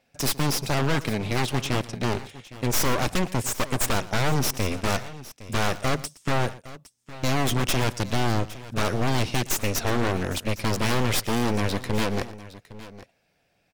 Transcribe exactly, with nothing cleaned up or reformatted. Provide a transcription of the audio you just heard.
to spend some time working, and here's what you have to do. And so I think that's the, it's that honesty, that that upfront, here's what you have to do, that really hits these homeowners, because they understand there's a commitment.